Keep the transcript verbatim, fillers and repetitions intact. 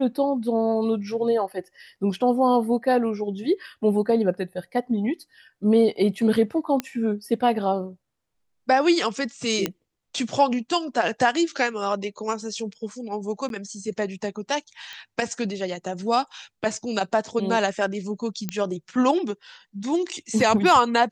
le temps dans notre journée, en fait. Donc, je t'envoie un vocal aujourd'hui. Mon vocal, il va peut-être faire quatre minutes, mais et tu me réponds quand tu veux. C'est pas grave. Bah oui, en fait, c'est... Et... tu prends du temps, t'a- t'arrives quand même à avoir des conversations profondes en vocaux, même si c'est pas du tac au tac, parce que déjà, il y a ta voix, parce qu'on n'a pas trop de Mm. mal à faire des vocaux qui durent des plombes. Donc, c'est un peu Oui. un